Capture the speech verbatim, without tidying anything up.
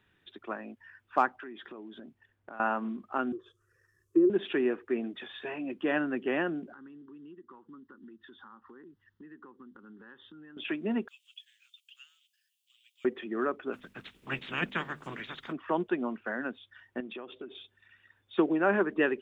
decline, factories closing, um, and the industry have been just saying again and again, I mean, we need a government that meets us halfway. We need a government that invests in the industry. We need a government to Europe that, that's reaching out to our countries, that's confronting unfairness, injustice. So we now have a dedicated